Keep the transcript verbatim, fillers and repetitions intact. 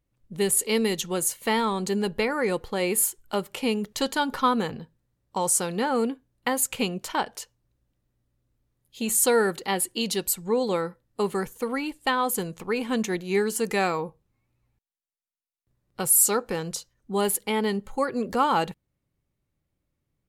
This image was found in the burial place of King Tutankhamun, also known as King Tut. He served as Egypt's ruler over three thousand three hundred years ago. A serpent was an important god.